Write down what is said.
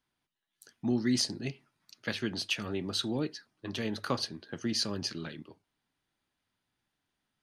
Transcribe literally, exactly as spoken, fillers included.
More recently, veterans Charlie Musselwhite and James Cotton have re-signed to the label.